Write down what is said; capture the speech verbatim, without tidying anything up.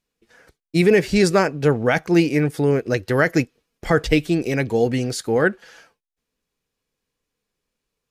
even if he's not directly influent, like directly partaking in a goal being scored,